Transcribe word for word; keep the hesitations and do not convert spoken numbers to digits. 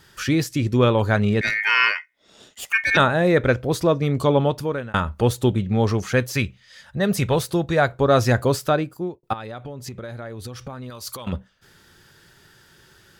V šiestich dueloch ani jeden. Skupina E je pred posledným kolom otvorená. Postúpiť môžu všetci. Nemci postúpia, ak porazia Kostariku a Japonci prehrajú so Španielskom.